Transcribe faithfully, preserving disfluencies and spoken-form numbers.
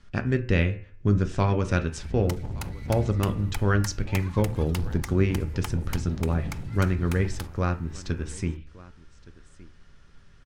At midday, when the thaw was at its full, all the mountain torrents became vocal with the glee of disimprisoned life, running a race of gladness to the sea.